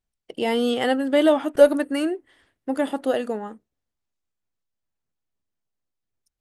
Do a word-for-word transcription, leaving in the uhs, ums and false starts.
يعني انا بالنسبه لي لو احط رقم اتنين ممكن احط وائل جمعه.